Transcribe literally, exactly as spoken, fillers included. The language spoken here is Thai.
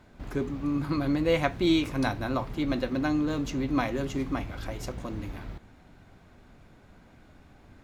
คือมันไม่ได้แฮปปี้ขนาดนั้นหรอกที่มันจะมาตั้งเริ่มชีวิตใหม่เริ่มชีวิตใหม่กับใครสักคนหนึ่งอะ